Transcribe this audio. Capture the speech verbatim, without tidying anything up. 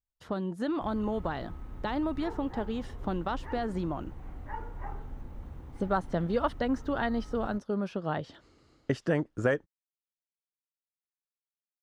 Von SimOn Mobile, dein Mobilfunktarif von Waschbär Simon. Sebastian, wie oft denkst du eigentlich so ans Römische Reich? Ich denke seit